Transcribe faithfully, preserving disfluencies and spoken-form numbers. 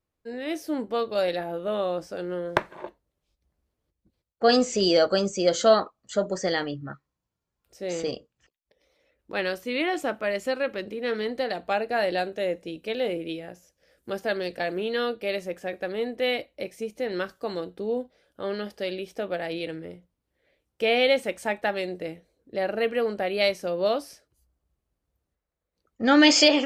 Es un poco de las dos, ¿o no? Coincido, coincido. Yo, yo puse la misma. Sí. Sí. Bueno, si vieras aparecer repentinamente a la parca delante de ti, ¿qué le dirías? Muéstrame el camino, ¿qué eres exactamente? ¿Existen más como tú? Aún no estoy listo para irme. ¿Qué eres exactamente? Le repreguntaría eso, ¿vos? No me llega.